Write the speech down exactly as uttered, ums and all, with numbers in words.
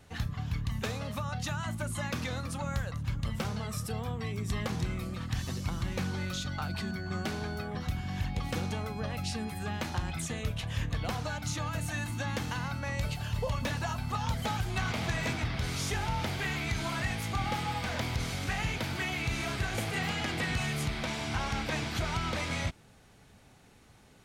Think for just a second's worth of how my story's ending, and I wish I could know if the directions that I take and all the choices that I make won't end up all for nothing. Show me what it's for, make me understand it. I've been crawling in